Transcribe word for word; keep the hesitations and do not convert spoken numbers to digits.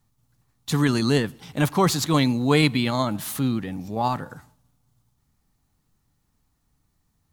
to really live. And of course, it's going way beyond food and water.